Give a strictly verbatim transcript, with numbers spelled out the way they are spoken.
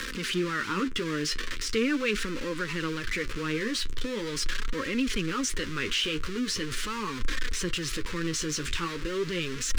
If you are outdoors, stay away from overhead electric wires, poles, or anything else that might shake loose and fall, such as the cornices of tall buildings.